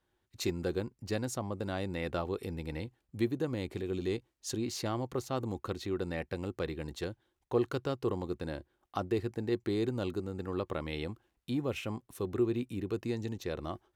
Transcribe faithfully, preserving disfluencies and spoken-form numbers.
ചിന്തകൻ, ജനസമ്മതനായ നേതാവ് എന്നിങ്ങനെ വിവിധ മേഖലകളിലെ ശ്രീ ശ്യാമപ്രസാദ് മുഖർജിയുടെ നേട്ടങ്ങൾ പരിഗണിച്ച് കൊൽക്കത്ത തുറമുഖത്തിന് അദ്ദേഹത്തിന്റെ പേര് നൽകുന്നതിനുള്ള പ്രമേയം ഈ വർഷം ഫെബ്രുവരി ഇരുപത്തിയഞ്ചിന് ചേർന്ന